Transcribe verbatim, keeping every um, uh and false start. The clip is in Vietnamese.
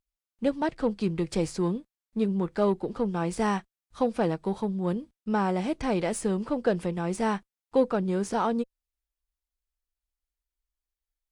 Nước mắt không kìm được chảy xuống, nhưng một câu cũng không nói ra, không phải là cô không muốn, mà là hết thảy đã sớm không cần phải nói ra, cô còn nhớ rõ những